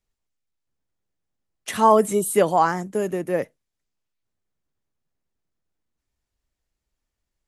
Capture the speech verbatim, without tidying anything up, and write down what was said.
超级喜欢，对对对。